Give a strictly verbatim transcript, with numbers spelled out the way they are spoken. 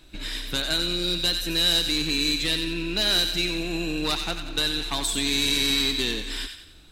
فأنبتنا به جنات وحب الحصيد